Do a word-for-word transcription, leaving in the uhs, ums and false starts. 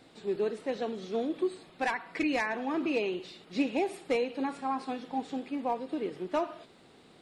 consumidores estejamos juntos para criar um ambiente de respeito nas relações de consumo que envolve o turismo. Então,